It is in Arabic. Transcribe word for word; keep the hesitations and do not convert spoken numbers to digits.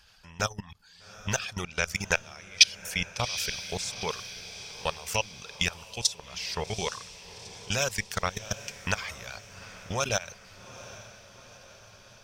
النوم نحن الذين نعيش في طرف القصور ونظل ينقصنا الشعور، لا ذكريات نحيا ولا